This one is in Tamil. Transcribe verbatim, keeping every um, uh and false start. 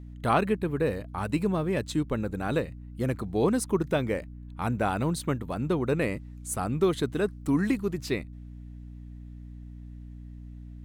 டார்கெட்ட விட அதிகமாவே அச்சீவ் பண்ணதுனால எனக்கு போனஸ் குடுத்தாங்க, அந்த அனௌன்ஸ்மென்ட் வந்த உடனே சந்தோஷத்துல துள்ளி குதிச்சேன்.